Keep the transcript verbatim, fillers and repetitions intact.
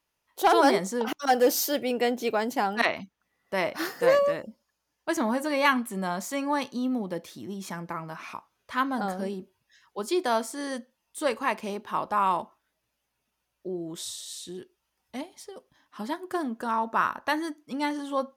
重点是他们的士兵跟机关枪。对对对对为什么会这个样子呢？是因为伊姆的体力相当的好，他们可以、嗯、我记得是最快可以跑到五十，哎，是好像更高吧，但是应该是说